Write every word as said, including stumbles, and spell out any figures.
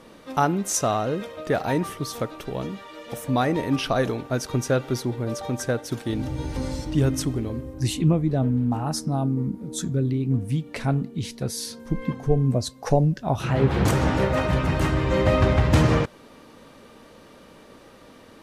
Anzahl der Einflussfaktoren auf meine Entscheidung, als Konzertbesucher ins Konzert zu gehen, die hat zugenommen. Sich immer wieder Maßnahmen zu überlegen, wie kann ich das Publikum, was kommt, auch halten.